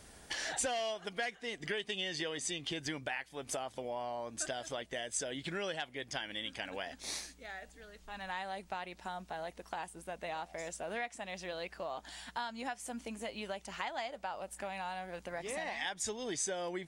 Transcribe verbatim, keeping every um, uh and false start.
So the big thing, the great thing is you always seeing kids doing backflips off the wall and stuff like that. So you can really have a good time in any kind of way. Yeah, it's really fun, and I like Body Pump. I like the classes that they offer. So the rec center is really cool. Um, you have some things that you'd like to highlight about what's going on over at the rec yeah, center. Yeah, absolutely. So we've